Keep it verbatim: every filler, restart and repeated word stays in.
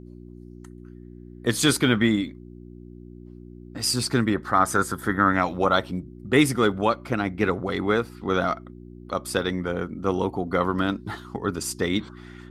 it's just going to be, it's just going to be a process of figuring out what I can, basically what can I get away with without upsetting the, the local government or the state.